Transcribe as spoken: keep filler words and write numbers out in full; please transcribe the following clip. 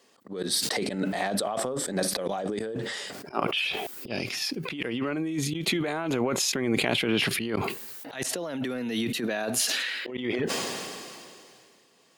was taking ads off of, and that's their livelihood. Ouch. Yikes. Pete, are you running these YouTube ads, or what's bringing the cash register for you? I still am doing the YouTube ads. What do you hit?